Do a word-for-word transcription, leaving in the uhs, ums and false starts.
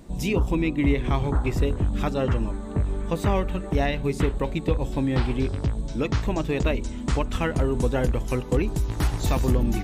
যি অসমীয়া গিৰিয়ে সাহস দিছে হাজাৰজনক সঁচা অৰ্থত ইয়াই হৈছে প্ৰকৃত অসমীয়া গিৰিৰ লক্ষ্য মাথো এটাই পথাৰ আৰু বজাৰ দখল কৰি স্বাৱলম্বী